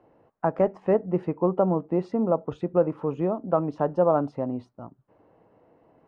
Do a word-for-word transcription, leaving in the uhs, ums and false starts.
Aquest fet dificulta moltíssim la possible difusió del missatge valencianista.